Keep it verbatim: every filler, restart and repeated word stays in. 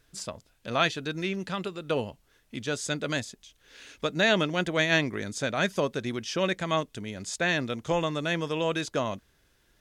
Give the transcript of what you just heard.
insult. Elisha didn't even come to the door. He just sent a message. But Naaman went away angry and said, I thought that he would surely come out to me and stand and call on the name of the Lord his God.